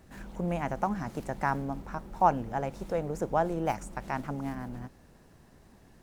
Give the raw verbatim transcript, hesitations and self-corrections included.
คุณเมย์อาจจะต้องหากิจกรรมพักผ่อนหรืออะไรที่ตัวเองรู้สึกว่ารีแลกซ์จากการทำงานนะ